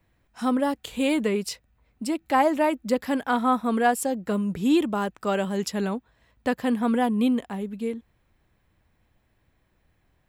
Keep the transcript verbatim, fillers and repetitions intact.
हमरा खेद अछि जे कालि राति जखन अहाँ हमरासँ गम्भीर बात कऽ रहल छलहुँ तखन हमरा निन्न आबि गेल।